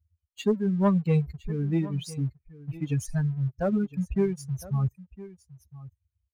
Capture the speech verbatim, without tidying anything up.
Children won't gain computer literacy if you just hand them tablet computers and smart computers and smart